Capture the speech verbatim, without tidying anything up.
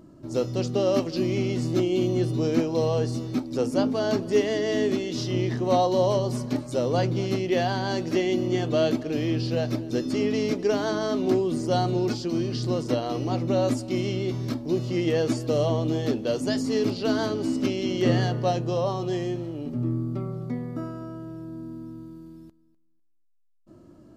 За то, что в жизни не сбылось, за запах девичьих волос, за лагеря, где небо крыша, за телеграмму замуж вышла, за марш-броски, глухие стоны, да за сержантские погоны.